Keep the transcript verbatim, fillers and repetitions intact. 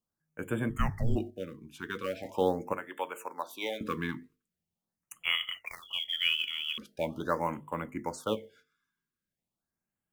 Este sentido, tú, bueno, sé que trabajas con, con equipos de formación, también está implicado con, con equipos C E O.